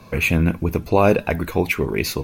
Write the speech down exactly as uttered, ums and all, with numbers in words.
with applied agricultural resources.